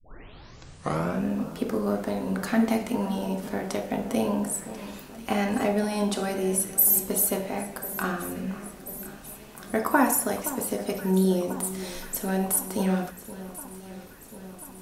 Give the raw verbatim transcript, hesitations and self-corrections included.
Um, people who have been contacting me for different things, and I really enjoy these specific um, requests, like specific needs. So, it's, you know,